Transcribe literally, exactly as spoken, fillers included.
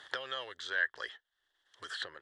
Don't know exactly. With some